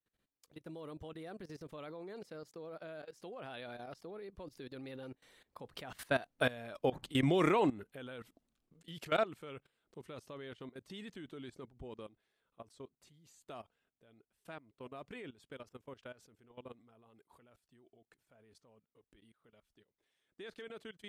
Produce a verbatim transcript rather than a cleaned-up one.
Lite morgonpodd igen, precis som förra gången. Så jag står, äh, står här, ja, jag står i poddstudion med en kopp kaffe. Äh, och imorgon, eller ikväll för de flesta av er som är tidigt ute och lyssnar på podden, alltså tisdag den femtonde april spelas den första S M-finalen mellan Skellefteå och Färjestad uppe i Skellefteå. Det ska vi naturligtvis